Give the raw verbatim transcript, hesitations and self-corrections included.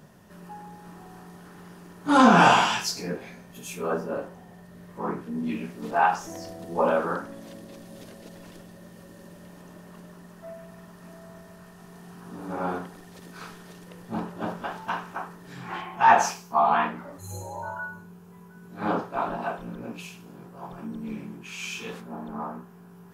Ah, that's good. Just realized that recording's been muted for the past whatever. Uh, that's fine. That was bound to happen eventually with all my muting shit going on.